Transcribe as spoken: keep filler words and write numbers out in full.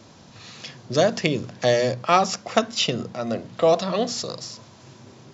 That is, I asked questions and got answers.